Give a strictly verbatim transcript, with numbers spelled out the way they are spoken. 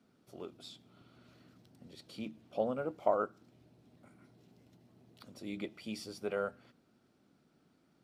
loose. And just keep pulling it apart until you get pieces that are